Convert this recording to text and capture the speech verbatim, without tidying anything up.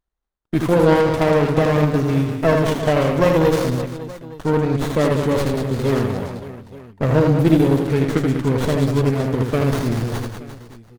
Before long, Tyler went on to the Elvis Tower of Legolas and toured and started dressing up as Aragorn. Our home video paid tribute to our sons living out their fantasies